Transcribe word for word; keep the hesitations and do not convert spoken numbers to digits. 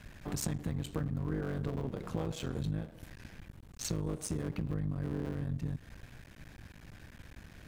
The same thing as bringing the rear end a little bit closer, isn't it? So let's see, I can bring my rear end in.